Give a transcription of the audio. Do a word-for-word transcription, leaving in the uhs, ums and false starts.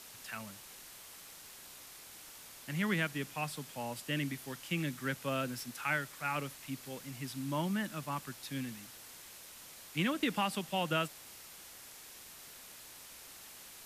telling. And here we have the Apostle Paul standing before King Agrippa and this entire crowd of people in his moment of opportunity. You know what the Apostle Paul does?